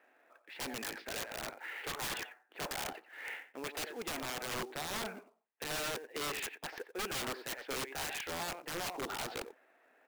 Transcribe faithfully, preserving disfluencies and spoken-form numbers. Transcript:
semmi nem szerepel, csak ágy, csak ágy. Na most ez ugyanarra utal, és az önálló szexualitásra, de lakóházak